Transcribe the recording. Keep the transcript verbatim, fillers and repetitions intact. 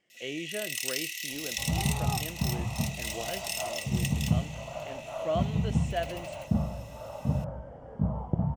Asia, grace to you and peace from him who is and was and who is to come, and from the seven